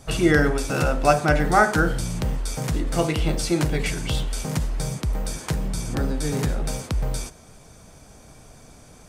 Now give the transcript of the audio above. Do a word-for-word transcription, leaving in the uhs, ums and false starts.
Here with a Blackmagic marker, you probably can't see the pictures or the video.